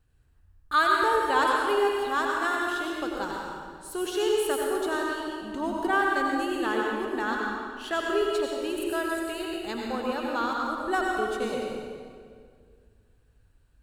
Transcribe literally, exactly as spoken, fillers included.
આંતરરાષ્ટ્રીય ખ્યાતનામ શિલ્પકાર સુશીલ સખુજાની ઢોક્રા નંદી રાયપુરના શબરી છત્તીસગઢ સ્ટેટ એમ્પોરિયમમાં ઉપલબ્ધ છે.